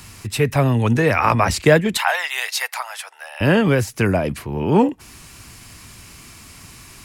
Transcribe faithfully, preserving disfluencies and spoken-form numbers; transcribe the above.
재탕한 건데 아 맛있게 아주 잘 예, 재탕하셨네. 웨스트라이프.